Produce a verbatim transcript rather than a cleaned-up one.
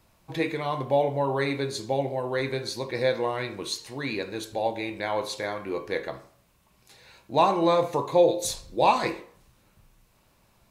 taking on the Baltimore Ravens. The Baltimore Ravens look-ahead line was three in this ball game. Now it's down to a pick 'em. A lot of love for Colts. Why?